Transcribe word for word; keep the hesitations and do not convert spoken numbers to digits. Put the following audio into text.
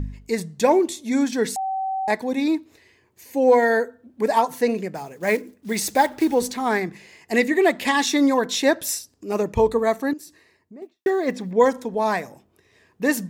is don't use your equity for without thinking about it, right? Respect people's time. And if you're going to cash in your chips, another poker reference, make sure it's worthwhile. This